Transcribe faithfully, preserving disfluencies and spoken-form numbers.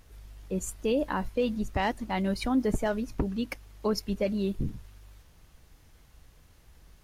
Este a fait disparaître la notion de service public hospitalier.